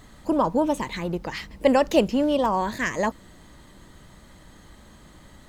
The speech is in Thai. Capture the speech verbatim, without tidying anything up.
คุณหมอพูดภาษาไทยดีกว่าเป็นรถเข็นที่มีล้อค่ะแล้ว